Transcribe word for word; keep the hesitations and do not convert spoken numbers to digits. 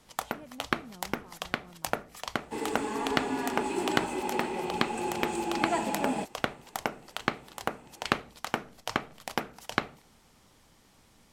She had never known father or mother.